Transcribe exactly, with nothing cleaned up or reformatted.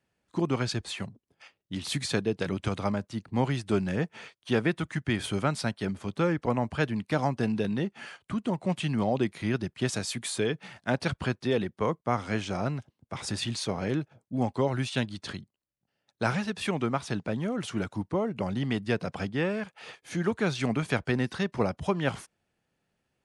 Cours de réception. Il succédait à l'auteur dramatique Maurice Donnet, qui avait occupé ce vingt-cinquième fauteuil pendant près d'une quarantaine d'années, tout en continuant d'écrire des pièces à succès, interprétées à l'époque par Réjeanne, par Cécile Sorel ou encore Lucien Guitry. La réception de Marcel Pagnol sous la coupole, dans l'immédiate après-guerre, fut l'occasion de faire pénétrer pour la première fois